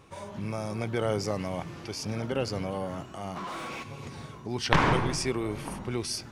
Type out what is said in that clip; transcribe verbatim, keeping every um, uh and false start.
набираю заново. То есть не набираю заново, а лучше прогрессирую в плюс.